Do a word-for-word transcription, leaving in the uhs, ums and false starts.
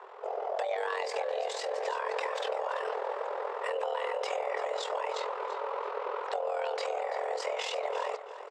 But your eyes get used to the dark after a while, and the land here is white. The world here is a sheet of ice.